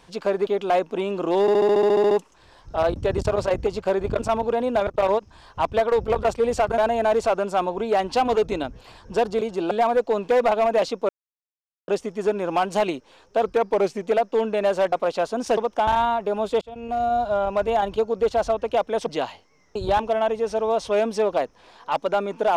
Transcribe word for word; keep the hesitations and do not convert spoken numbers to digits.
ची खरेदी kit, life ring, रोप इत्यादी सर्व साहित्याची खरेदी करून सामग्री आणि नव्हे आहोत. आपल्याकडे उपलब्ध असलेली साधनाने येणारी साधन सामग्री यांच्या मदतीने जर जिल्ह्यामध्ये कोणत्याही भागामध्ये अशी परिस्थिती जर निर्माण झाली तर त्या परिस्थितीला तोंड देण्यासाठी प्रशासन सोबत का डेमॉन्स्ट्रेशन मध्ये आणखी एक उद्देश असा होता की आपल्या जे आहे याम करणारे जे सर्व स्वयंसेवक आहेत, आपदा मित्र